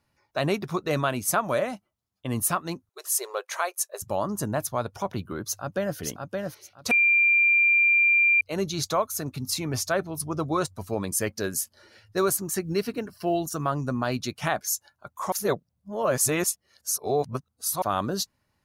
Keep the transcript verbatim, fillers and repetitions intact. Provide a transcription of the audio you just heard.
They need to put their money somewhere and in something with similar traits as bonds, and that's why the property groups are benefiting. Are benefiting. Energy stocks and consumer staples were the worst performing sectors. There were some significant falls among the major caps across their, what is this, or farmers